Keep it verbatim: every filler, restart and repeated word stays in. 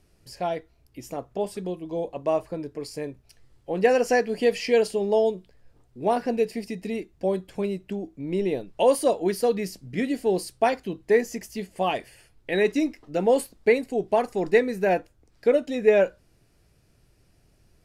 is high. It's not possible to go above one hundred percent. On the other side, we have shares on loan, one hundred fifty-three point two two million. Also, we saw this beautiful spike to ten sixty-five. And I think the most painful part for them is that currently they're